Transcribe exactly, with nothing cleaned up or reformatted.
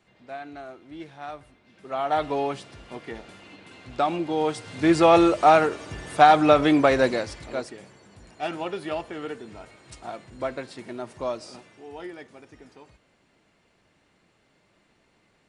Then uh, we have Rada Gosht, okay, Dum Gosht. These all are fab loving by the guest. Okay. And what is your favorite in that? Uh, butter chicken, of course. Uh, why you like butter chicken so?